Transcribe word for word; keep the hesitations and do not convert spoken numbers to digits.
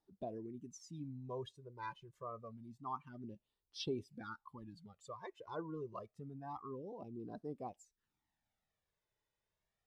better, when he can see most of the match in front of him and he's not having to chase back quite as much. So I actually, I really liked him in that role. I mean, I think that's